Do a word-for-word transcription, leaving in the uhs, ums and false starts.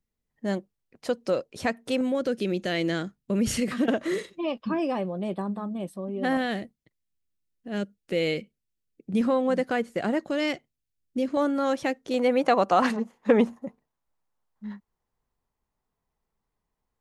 なんかちょっと百均もどきみたいなお店がね、海外もね、だんだんね、そういうの。はい、あって、日本語で書いてて、あれこれ、日本の百均で見たことあるみたいな。